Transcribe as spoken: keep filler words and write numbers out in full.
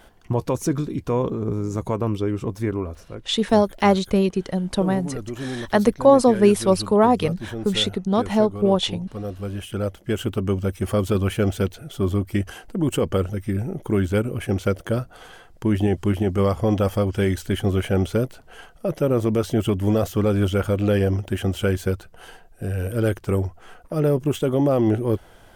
motocykl i to zakładam, że już od wielu lat. Tak? She felt agitated and tormented. And the cause of this was Kuragin, whom she could not help watching. Ponad dwadzieścia lat. Pierwszy to był taki V Z osiemset Suzuki. To był chopper, taki cruiser osiemset. Później, później była Honda V T X tysiąc osiemset, a teraz obecnie już od dwunastu lat jeżdżę Harley'em tysiąc sześćset Elektrą. Ale oprócz tego mam od